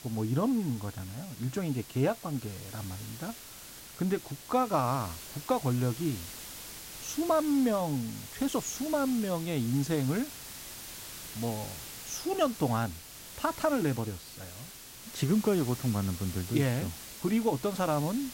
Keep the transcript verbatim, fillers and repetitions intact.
뭐 이런 거잖아요. 일종의 이제 계약 관계란 말입니다. 근데 국가가, 국가 권력이 수만 명, 최소 수만 명의 인생을 뭐 수년 동안 파탄을 내버렸어요. 지금까지 고통받는 분들도 예. 있죠. 그리고 어떤 사람은